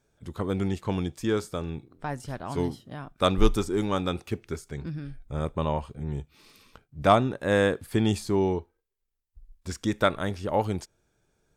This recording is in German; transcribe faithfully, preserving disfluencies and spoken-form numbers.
du kann, wenn du nicht kommunizierst, dann weiß ich halt auch so, nicht, ja. Dann wird es irgendwann, dann kippt das Ding. Mhm. Dann hat man auch irgendwie. Dann äh, finde ich so, das geht dann eigentlich auch ins